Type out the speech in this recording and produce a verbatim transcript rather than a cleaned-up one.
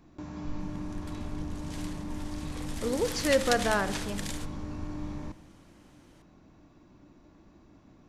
Лучшие подарки.